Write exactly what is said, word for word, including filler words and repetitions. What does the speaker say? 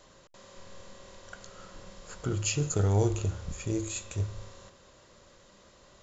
включи караоке фиксики